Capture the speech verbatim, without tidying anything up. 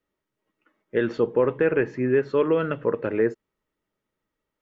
El soporte reside sólo en la fortaleza.